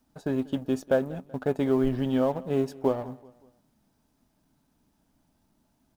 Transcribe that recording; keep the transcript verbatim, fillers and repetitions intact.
face aux équipes d'Espagne en catégorie junior et espoir.